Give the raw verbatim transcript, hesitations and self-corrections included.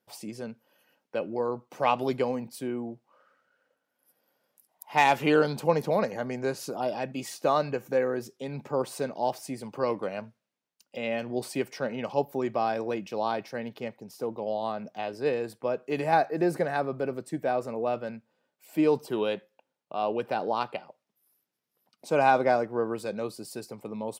season that we're probably going to have here in twenty twenty. I mean, this I, I'd be stunned if there is in-person off-season program, and we'll see if tra- you know hopefully by late July training camp can still go on as is, but it ha- it is going to have a bit of a two thousand eleven feel to it uh, with that lockout. So to have a guy like Rivers that knows the system for the most